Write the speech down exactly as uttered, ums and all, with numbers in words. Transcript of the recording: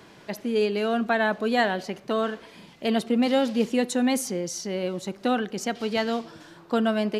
Castilla y León para apoyar al sector en los primeros dieciocho meses, eh, un sector el que se ha apoyado con noventa